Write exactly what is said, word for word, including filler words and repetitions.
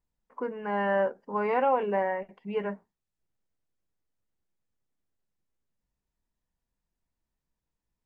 تكون آه، صغيرة ولا كبيرة؟